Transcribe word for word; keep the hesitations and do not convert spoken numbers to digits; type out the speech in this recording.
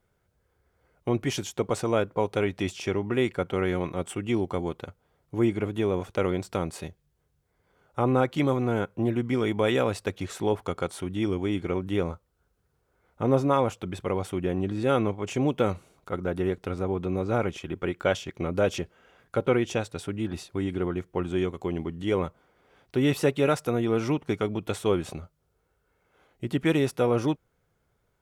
Он пишет, что посылает полторы тысячи рублей, которые он отсудил у кого-то, выиграв дело во второй инстанции. Анна Акимовна не любила и боялась таких слов, как «отсудил» и «выиграл дело». Она знала, что без правосудия нельзя, но почему-то, когда директор завода Назарыч или приказчик на даче, которые часто судились, выигрывали в пользу ее какое-нибудь дело, то ей всякий раз становилось жутко и как будто совестно. И теперь ей стало жутко,